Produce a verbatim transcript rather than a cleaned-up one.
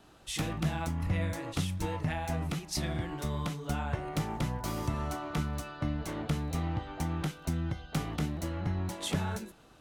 should not perish but have eternal life. John